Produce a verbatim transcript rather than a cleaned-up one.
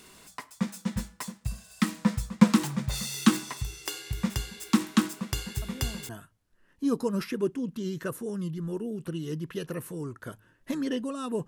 Io conoscevo tutti i cafoni di Morutri e di Pietrafolca e mi regolavo